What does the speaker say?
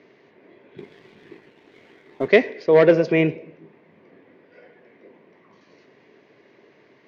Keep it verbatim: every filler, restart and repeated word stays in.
Okay, so what does this mean?